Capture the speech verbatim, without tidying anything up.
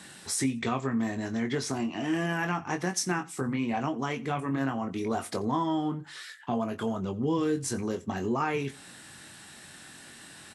see government and they're just like, eh, I don't, I, that's not for me. I don't like government. I want to be left alone. I want to go in the woods and live my life.